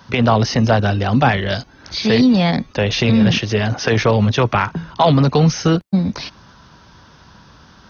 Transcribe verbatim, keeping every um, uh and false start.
变到了现在的两百人，十一年，对，十一年的时间、嗯。所以说，我们就把澳门的公司，嗯。